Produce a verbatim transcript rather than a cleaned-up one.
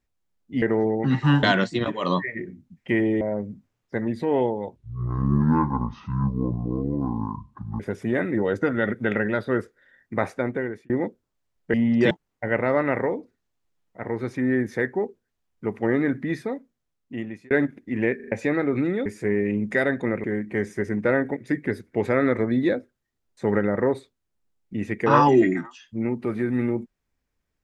pero Ujú. Claro, sí me acuerdo. eh, que ah, se me hizo agresivo, ¿no? Que se hacían, digo, este del, del reglazo es bastante agresivo, y Sí. a- agarraban arroz, arroz así seco, lo ponían en el piso y le hicieran, y le hacían a los niños que se hincaran con la, ro- que, que se sentaran, con- sí, que se posaran las rodillas sobre el arroz y se quedaban Auch. minutos, diez minutos.